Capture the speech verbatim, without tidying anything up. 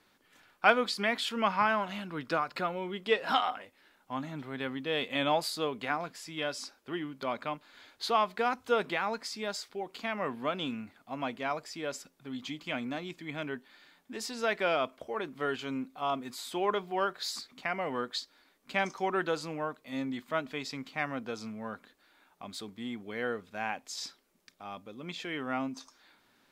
Hi folks, Max from a high on Android dot com, where we get high on Android every day, and also Galaxy S three root dot com. So I've got the Galaxy S four camera running on my Galaxy S three G T I ninety-three hundred. This is like a ported version. Um, it sort of works, camera works, camcorder doesn't work, and the front-facing camera doesn't work. Um, so be aware of that. Uh, but let me show you around.